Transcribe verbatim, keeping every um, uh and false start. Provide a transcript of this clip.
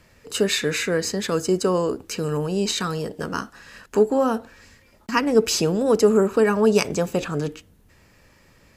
确实是新手机就挺容易上瘾的吧。不过它那个屏幕就是会让我眼睛非常的